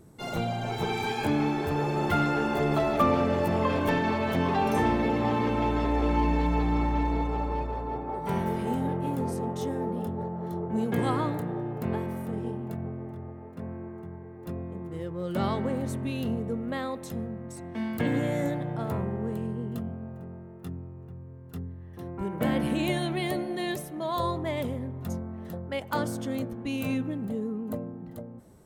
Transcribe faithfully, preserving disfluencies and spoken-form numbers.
Be the mountains in our way, but right here in this moment, may our strength be renewed.